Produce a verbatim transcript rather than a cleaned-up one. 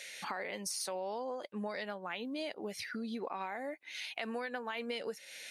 heart and soul, more in alignment with who you are and more in alignment with